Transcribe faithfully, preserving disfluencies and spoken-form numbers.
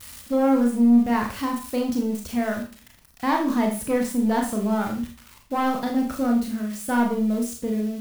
Flora was leaning back, half fainting with terror. Adelheid scarcely less alarmed, while Enna clung to her, sobbing most bitterly.